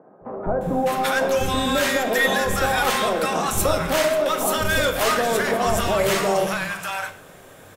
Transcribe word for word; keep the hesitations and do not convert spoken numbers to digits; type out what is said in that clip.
दिल